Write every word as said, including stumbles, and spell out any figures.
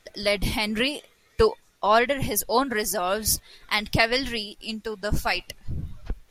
led Henry to order his own reserves and cavalry into the fight.